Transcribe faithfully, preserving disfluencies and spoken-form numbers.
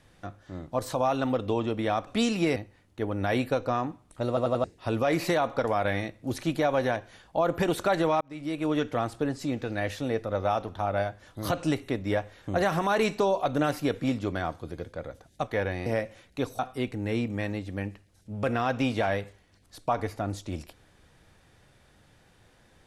और सवाल नंबर दो जो भी आप अपील ये है कि वो नाई का काम हलवाई से आप करवा रहे हैं, उसकी क्या वजह है? और फिर उसका जवाब दीजिए कि वो जो ट्रांसपेरेंसी इंटरनेशनल एतराज़ात उठा रहा है, खत लिख के दिया। अच्छा, हमारी तो अदना सी अपील जो मैं आपको जिक्र कर रहा था, अब कह रहे हैं कि एक नई मैनेजमेंट बना दी जाए पाकिस्तान स्टील की।